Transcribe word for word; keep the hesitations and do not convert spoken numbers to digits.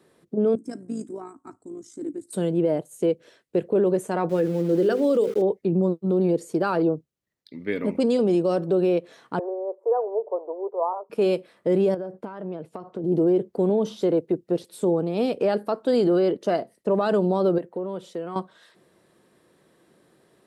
Non ti abitua a conoscere persone diverse, per quello che sarà poi il mondo del lavoro o il mondo universitario. E Vero. quindi io mi ricordo che all'università comunque ho dovuto anche riadattarmi al fatto di dover conoscere più persone e al fatto di dover cioè trovare un modo per conoscere, no?